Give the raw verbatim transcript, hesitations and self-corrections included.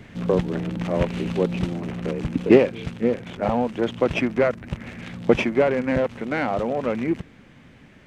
program, policy, what you want to say. Yes, yes. I want just what you've got, what you've got in there up to now. I don't want a new